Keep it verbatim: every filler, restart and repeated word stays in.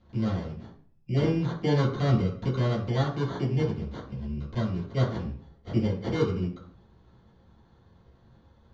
nine. Young's former conduct took on a blacker significance, and upon reflection, he had cared to be